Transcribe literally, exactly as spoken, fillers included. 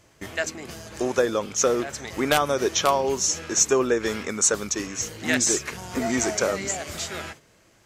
That's me. All day long. So That's me. We now know that Charles is still living in the seventies. Yes. Music, in music terms. Yeah, yeah, for sure.